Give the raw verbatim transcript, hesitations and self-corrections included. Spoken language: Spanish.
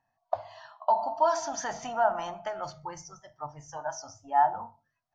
Ocupó sucesivamente los puestos de profesor asociado,